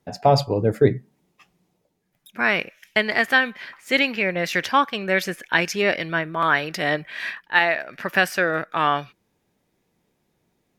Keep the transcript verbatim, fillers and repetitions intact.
It's possible. They're free. Right. And as I'm sitting here and as you're talking, there's this idea in my mind, and I, Professor uh,